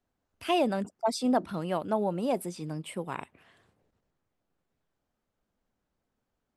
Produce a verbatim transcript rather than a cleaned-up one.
他也能交到新的朋友，那我们也自己能去玩儿。